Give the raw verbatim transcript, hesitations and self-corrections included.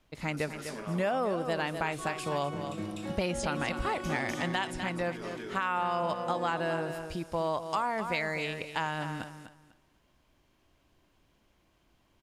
I kind of know that I'm bisexual based on my partner, and that's kind of how a lot of people are very um,